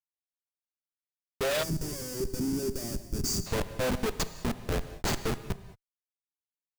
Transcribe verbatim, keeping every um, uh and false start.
Down in the darkness,